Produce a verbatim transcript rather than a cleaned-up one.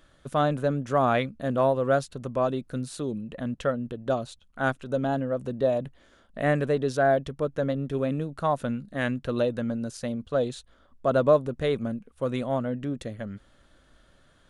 to find them dry, and all the rest of the body consumed and turned to dust, after the manner of the dead, and they desired to put them into a new coffin, and to lay them in the same place, but above the pavement, for the honor due to him.